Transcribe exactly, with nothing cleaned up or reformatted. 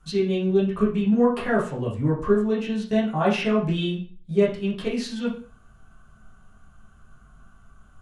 in England could be more careful of your privileges than I shall be, yet in cases of